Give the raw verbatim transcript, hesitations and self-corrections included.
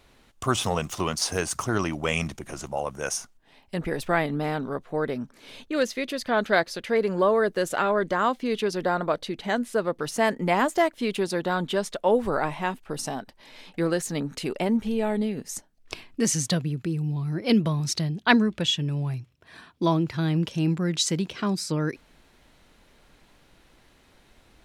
personal influence has clearly waned because of all of this. N P R's Brian Mann reporting. U S futures contracts are trading lower at this hour. Dow futures are down about two-tenths of a percent. NASDAQ futures are down just over a half percent. You're listening to N P R News. This is W B U R in Boston. I'm Rupa Shenoy. Longtime Cambridge City Councilor